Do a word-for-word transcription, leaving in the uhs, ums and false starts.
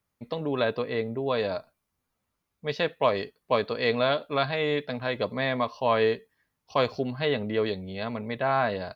ต้องดูแลตัวเองด้วยอะไม่ใช่ปล่อยปล่อยตัวเองแล้วแล้วให้แตงไทยกับแม่มาคอยคอยคุมให้อย่างเดียวอย่างเงี้ยมันไม่ได้อะ